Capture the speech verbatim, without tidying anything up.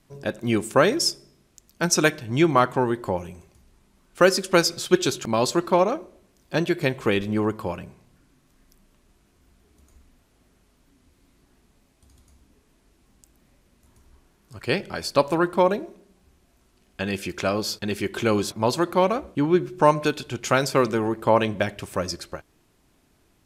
Add new phrase and select new macro recording. PhraseExpress switches to mouse recorder and you can create a new recording. Okay, I stop the recording. And if you close and if you close mouse recorder, you will be prompted to transfer the recording back to PhraseExpress.